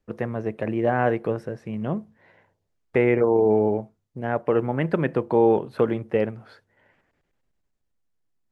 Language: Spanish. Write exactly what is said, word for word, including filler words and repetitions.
por temas de calidad y cosas así, ¿no? Pero nada, por el momento me tocó solo internos.